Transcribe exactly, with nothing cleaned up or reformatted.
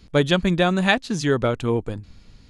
by jumping down the hatches you're about to open.